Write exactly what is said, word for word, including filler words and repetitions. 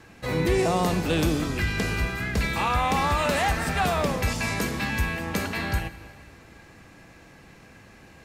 Neon blue.